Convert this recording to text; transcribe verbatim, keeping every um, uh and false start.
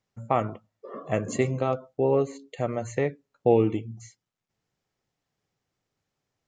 Fund and Singapore's Temasek Holdings.